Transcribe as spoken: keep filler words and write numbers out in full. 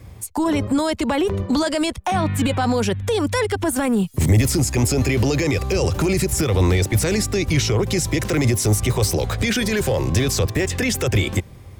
Колет, ноет и болит? Благомед-Л тебе поможет. Ты им только позвони. В медицинском центре Благомед-Л квалифицированные специалисты и широкий спектр медицинских услуг. Пиши телефон девятьсот пять триста три.